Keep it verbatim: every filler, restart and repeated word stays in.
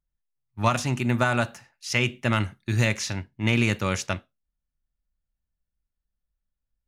Varsinkin ne väylät seitsemän, yhdeksän, neljätoista.